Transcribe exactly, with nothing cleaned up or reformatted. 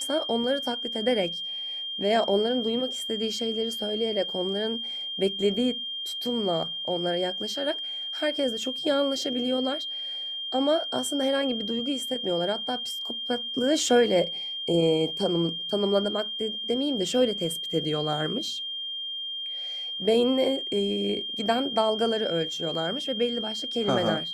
varsa onları taklit ederek veya onların duymak istediği şeyleri söyleyerek, onların beklediği tutumla onlara yaklaşarak herkesle çok iyi anlaşabiliyorlar. Ama aslında herhangi bir duygu hissetmiyorlar. Hatta psikopatlığı şöyle e, tanım, tanımlamak de, demeyeyim de şöyle tespit ediyorlarmış. Beynine e, giden dalgaları ölçüyorlarmış ve belli başlı kelimeler